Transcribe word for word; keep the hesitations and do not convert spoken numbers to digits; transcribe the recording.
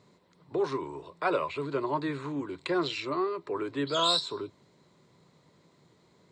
Bonjour. Alors, je vous donne rendez-vous le quinze juin pour le débat sur le